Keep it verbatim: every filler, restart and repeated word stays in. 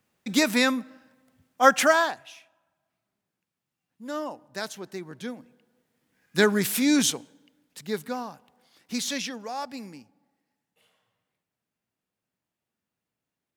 to give him our trash. No, that's what they were doing. Their refusal to give God. He says, you're robbing me.